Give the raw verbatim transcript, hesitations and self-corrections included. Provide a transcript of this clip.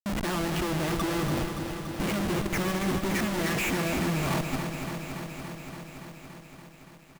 technologies are global and destroy international law.